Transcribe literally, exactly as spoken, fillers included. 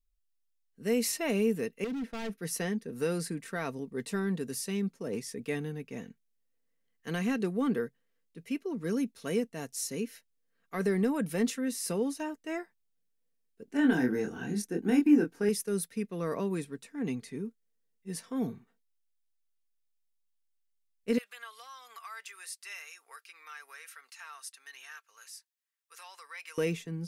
They say that eighty-five percent of those who travel return to the same place again and again. And I had to wonder, do people really play it that safe? Are there no adventurous souls out there? But then I realized that maybe the place those people are always returning to is home. It had been a long, arduous day working my way from Taos to Minneapolis, with all the regulations